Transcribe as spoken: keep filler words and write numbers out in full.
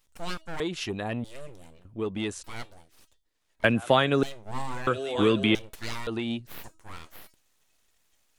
cooperation and union will be established, and finally war will be entirely suppressed.